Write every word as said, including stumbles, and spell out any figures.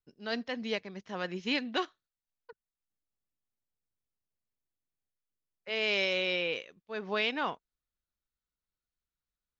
No entendía qué me estaba diciendo. Eh, pues bueno,